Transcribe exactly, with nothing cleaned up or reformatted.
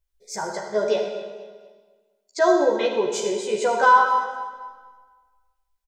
小涨六点。周五美股持续收高，